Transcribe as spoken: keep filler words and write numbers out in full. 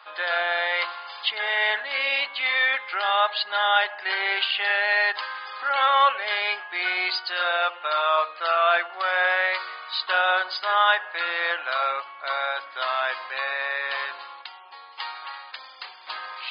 Day, chilly dewdrops nightly shed, rolling beast about thy way, stones thy pillow, earth thy bed.